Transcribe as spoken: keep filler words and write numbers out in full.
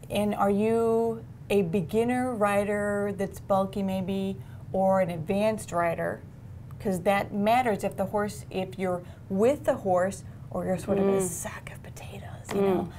And are you a beginner writer that's bulky maybe, or an advanced rider? Because that matters if the horse, if you're with the horse, or you're sort mm. of a sack of potatoes, you mm. know.